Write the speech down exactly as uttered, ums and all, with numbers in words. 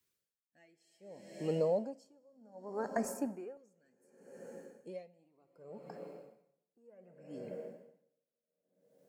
А еще много чего нового о себе узнать. И о мире вокруг, и о любви.